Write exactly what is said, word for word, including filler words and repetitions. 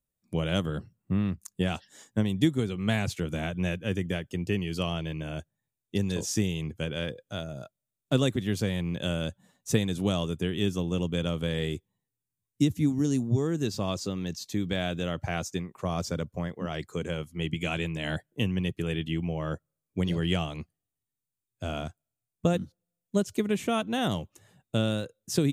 whatever. Mm, yeah. I mean, Dooku is a master of that, and that I think that continues on in uh, in this oh. scene. But I, uh, I like what you're saying, uh, saying as well, that there is a little bit of a, if you really were this awesome, it's too bad that our paths didn't cross at a point where I could have maybe got in there and manipulated you more when you yeah. were young. Uh, but mm. let's give it a shot now. Uh, so he